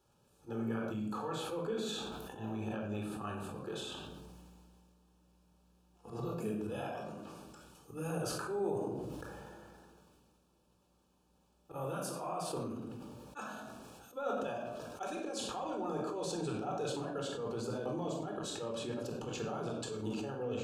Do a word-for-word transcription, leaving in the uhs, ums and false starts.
Then we got the coarse focus, and we have the fine focus. Look at that. That's cool. Oh, that's awesome. How about that? I think that's probably one of the coolest things about this microscope is that with most microscopes, you have to put your eyes up to it, and you can't really